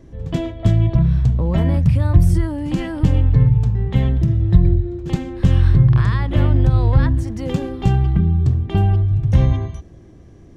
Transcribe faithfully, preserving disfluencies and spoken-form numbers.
When it comes to you, I don't know what to do.